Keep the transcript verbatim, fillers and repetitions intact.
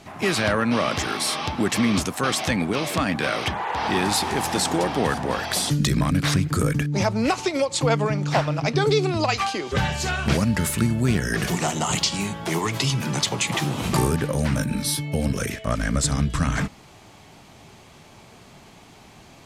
is Aaron Rodgers, which means the first thing we'll find out is if the scoreboard works. Demonically good. We have nothing whatsoever in common. I don't even like you. Wonderfully weird. Would I lie to you? You're a demon. That's what you do. Good Omens. Only on Amazon Prime.